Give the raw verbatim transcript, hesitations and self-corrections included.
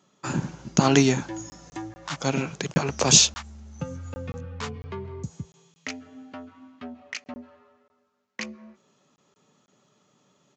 tali ya, agar tidak lepas.